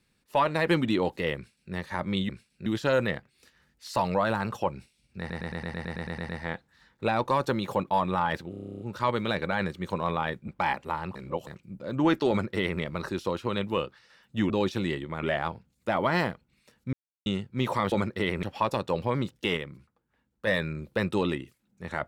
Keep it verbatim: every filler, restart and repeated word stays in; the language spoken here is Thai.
Fortnite เป็นวิดีโอเกมนะครับมียูเซอร์เนี่ยสองร้อยล้านคนนะฮะแล้วก็จะมีคนออนไลน์เข้าไปเมื่อไหร่ก็ได้เนี่ยจะมีคนออนไลน์แปดล้านคนโลกด้วยตัวมันเองเนี่ยมันคือโซเชียลเน็ตเวิร์กอยู่โดยเฉลี่ยอยู่มาแล้วแต่ว่ามีมีความตัวมันเองเฉพาะเจาะจงเพราะว่ามีเกมเป็นเป็นตัวลีดนะครับ